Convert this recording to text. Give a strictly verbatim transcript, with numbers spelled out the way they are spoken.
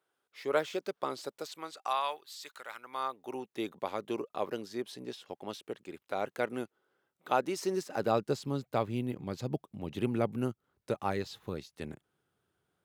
شُراہ شیتھ تہٕ پنژستَتھس منٛز آو سکھ رہنما گرو تیغ بہادر اورنگ زیب سنٛدِس حُکمَس پٮ۪ٹھ گِرِفتار کرنہٕ، قادی سنٛدِس عدالتَس منٛز توہین مذہبُک مُجرم لبنہٕ، تہٕ آیس پھٲنٛسۍ دِنہٕ۔